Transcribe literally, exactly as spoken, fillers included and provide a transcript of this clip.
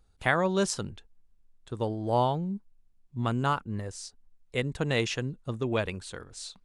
Kara listened to the long, monotonous intonation of the wedding service.